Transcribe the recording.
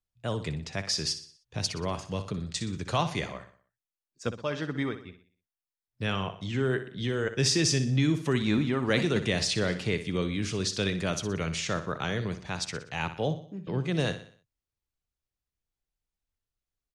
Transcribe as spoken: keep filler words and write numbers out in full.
Elgin, Texas. Pastor Roth, welcome to the Coffee Hour. It's a pleasure to be with you. Now, you're you're. This isn't new for you. You're a regular guest here on K F U O, usually studying God's Word on Sharper Iron with Pastor Apple. Mm-hmm. We're gonna